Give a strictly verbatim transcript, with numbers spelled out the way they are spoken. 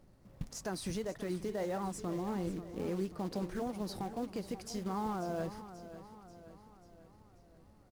C'est un sujet d'actualité d'ailleurs en ce moment. Et, et oui, quand on plonge, on se rend compte qu'effectivement... Euh,